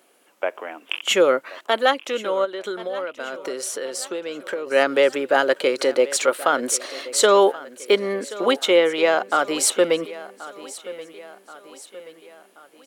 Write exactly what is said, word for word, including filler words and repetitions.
backgrounds. Sure. I'd like to sure. know a little I'd more like about this uh, swimming program where we've allocated extra funds. So in which area are these swimming